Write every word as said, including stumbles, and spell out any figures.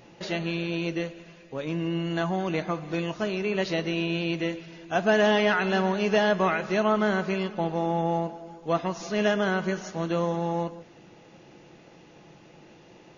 شهيد وإنه لحب الخير لشديد أفلا يعلم إذا بعثر ما في القبور وحصل ما في الصدور